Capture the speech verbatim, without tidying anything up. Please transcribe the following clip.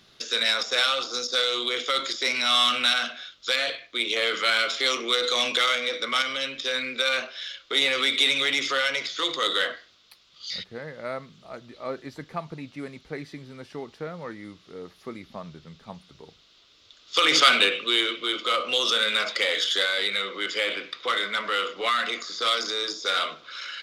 than ourselves, and so we're focusing on uh, that. We have uh, field work ongoing at the moment, and uh, we, you know, we're getting ready for our next drill program. Okay. Um, uh, is the company due any placings in the short term, or are you uh, fully funded and comfortable? Fully funded. We, we've got more than enough cash. Uh, you know, we've had quite a number of warrant exercises. Um,